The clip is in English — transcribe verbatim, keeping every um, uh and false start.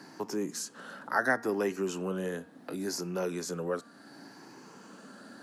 Celtics. I got the Lakers winning against the Nuggets in the West.